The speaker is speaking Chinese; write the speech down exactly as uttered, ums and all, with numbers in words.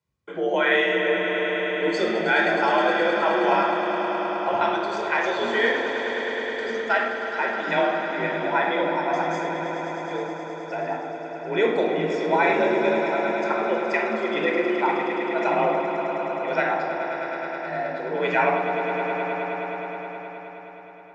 不会如此猛烈地朝那个逃啊，然后他们就是开车出去，就是在还比较远，我还没有爬到上去，就怎样讲，五六公里之外的一个那个长风这样距离的一个地方，他找到我，你们在搞什么？呃，走路回家了。